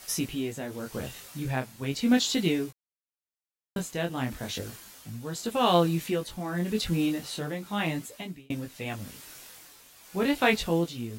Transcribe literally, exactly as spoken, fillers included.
C P As I work with, you have way too much to do, plus deadline pressure, and worst of all, you feel torn between serving clients and being with family. What if I told you